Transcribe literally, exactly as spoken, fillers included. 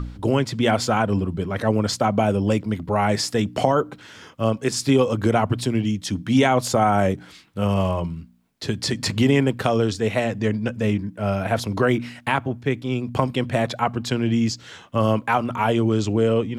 going to be outside a little bit, like I want to stop by the Lake McBride State Park, um, it's still a good opportunity to be outside, um, to, to to get in the colors. They had their they uh, have some great apple picking, pumpkin patch opportunities um, out in Iowa as well. You know,